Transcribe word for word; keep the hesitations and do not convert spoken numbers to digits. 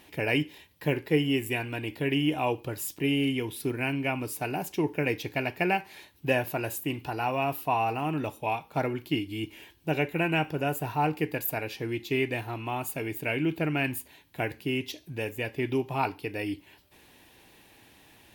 کړی، کړکۍ یې زیانمنې کړي او پر سپری یو سور رنګه مثلث جوړ کړی چې کله کله د فلسطین پلوه فعالانو لخوا کارول کیږي. دغه کړنه په داسې حال کې ترسره شوې چې د حماس او اسرائیلو ترمنځ کړکېچ د زیاتېدو په حال کې دی.